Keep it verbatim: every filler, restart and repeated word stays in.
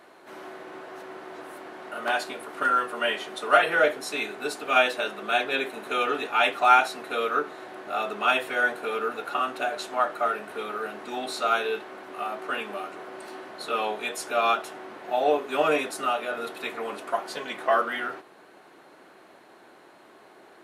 I'm asking for printer information. So right here I can see that this device has the magnetic encoder, the I-class encoder, uh, the MyFair encoder, the Contact Smart Card encoder, and dual-sided uh, printing module. So it's got all of, the only thing it's not got in this particular one is proximity card reader.